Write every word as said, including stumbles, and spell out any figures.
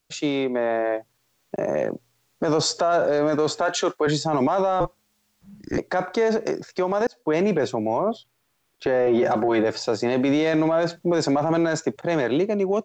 με, ε, με, το στα, ε, με το stature που έχει σαν ομάδα. Ε, κάποιες ε, δύο ομάδες που δεν είπες όμως και απογοητεύσας είναι επειδή είναι ομάδες που σε μάθαμε να είναι στη Premier League είναι η